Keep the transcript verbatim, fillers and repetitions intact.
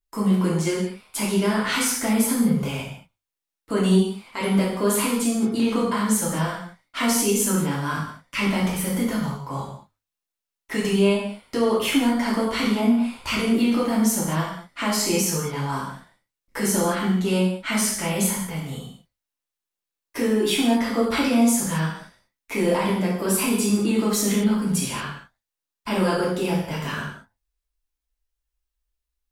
꿈을 꾼즉 자기가 하숫가에 섰는데 보니 아름답고 살진 일곱 암소가 하수에서 올라와 갈밭에서 뜯어먹고 그 뒤에 또 흉악하고 파리한 다른 일곱 암소가 하수에서 올라와 그 소와 함께 하숫가에 섰더니 그 흉악하고 파리한 소가 그 아름답고 살진 일곱 소를 먹은지라 바로가 곧 깨었다가